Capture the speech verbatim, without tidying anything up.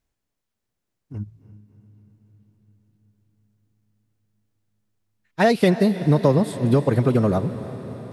Mm. Hay gente, no todos, yo por ejemplo yo no lo hago,